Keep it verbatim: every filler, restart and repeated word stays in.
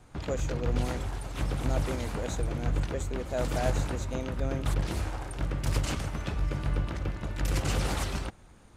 push a little more. I'm not being aggressive enough, especially with how fast this game is going.